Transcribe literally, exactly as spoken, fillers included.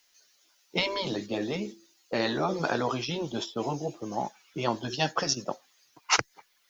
Émile Gallé est l'homme à l'origine de ce regroupement et en devient président.